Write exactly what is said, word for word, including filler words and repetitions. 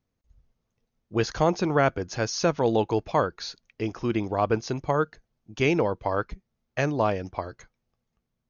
Wisconsin Rapids has several local parks, including Robinson Park, Gaynor Park, and Lyon Park.